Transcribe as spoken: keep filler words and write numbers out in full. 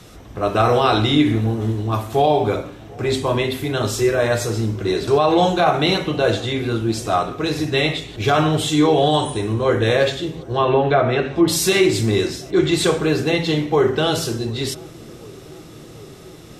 para dar um alívio, uma folga, principalmente financeira, a essas empresas. O alongamento das dívidas do Estado. O presidente já anunciou ontem no Nordeste um alongamento por seis meses. Eu disse ao presidente a importância de